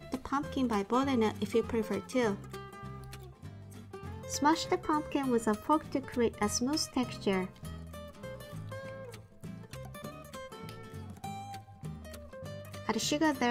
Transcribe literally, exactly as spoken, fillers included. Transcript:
the pumpkin by boiling it if you prefer to. Smash the pumpkin with a fork to create a smooth texture. Add sugar there